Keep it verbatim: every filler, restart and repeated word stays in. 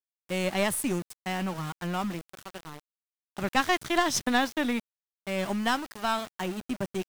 היה סיוט, היה נורא, אני לא אמליץ לחבריי. אבל ככה התחילה השנה שלי. אמנם כבר הייתי בתיק